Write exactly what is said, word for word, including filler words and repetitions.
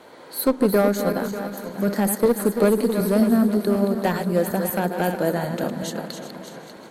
صبح بیدار شدم با تصویر فوتبالی که تو ذهنم بود و ده یازده ساعت بعد باید انجام میشد.